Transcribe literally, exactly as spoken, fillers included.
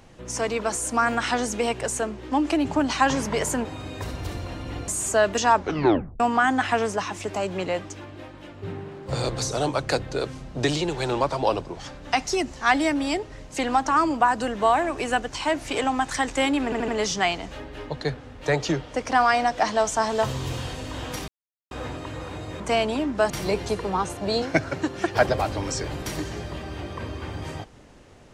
سوري بس ما عندنا حجز بهيك اسم، ممكن يكون الحجز باسم بس برجع اليوم ما عندنا حجز لحفلة عيد ميلاد. أه بس أنا مأكد، دليني وين المطعم وأنا بروح. أكيد، على اليمين في المطعم وبعده البار، وإذا بتحب في له مدخل تاني من من الجنينة. أوكي، ثانك يو. تكرم عينك، أهلا وسهلا. تاني بس ليك كيف معصبين؟ هات لبعت لهم مساء.